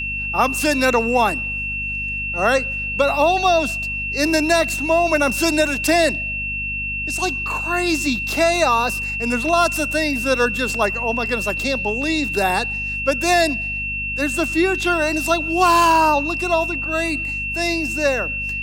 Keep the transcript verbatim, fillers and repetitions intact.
I'm sitting at a one, all right? But almost in the next moment, I'm sitting at a ten. It's like crazy chaos, and there's lots of things that are just like, oh my goodness, I can't believe that. But then there's the future, and it's like, wow, look at all the great things there.